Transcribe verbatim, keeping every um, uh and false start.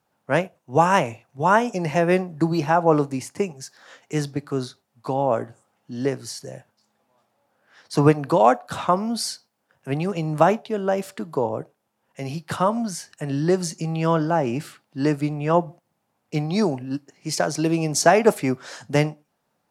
right? Why? Why in heaven do we have all of these things? Is because God lives there. So when God comes, when you invite your life to God, and He comes and lives in your life, live in your, in you, He starts living inside of you, then